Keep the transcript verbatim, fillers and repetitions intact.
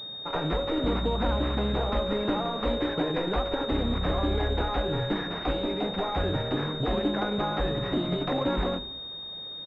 I'm not even so happy, lovey, lovey. When they lost a instrumental, spiritual, vocal, y mi corazón.